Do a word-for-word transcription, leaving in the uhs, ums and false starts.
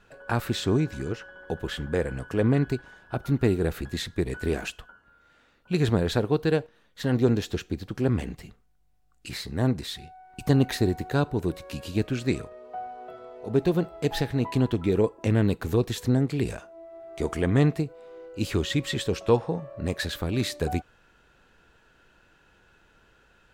άφησε ο ίδιος, όπως συμπέρανε ο Κλεμέντη, από την περιγραφή της υπηρέτριάς του. Λίγες μέρες αργότερα συναντιόνται στο σπίτι του Κλεμέντη. Η συνάντηση ήταν εξαιρετικά αποδοτική και για τους δύο. Ο Μπετόβεν έψαχνε εκείνο τον καιρό έναν εκδότη στην Αγγλία και ο Κλεμέντη είχε ως ύψιστο στόχο να εξασφαλίσει τα δικαιώματα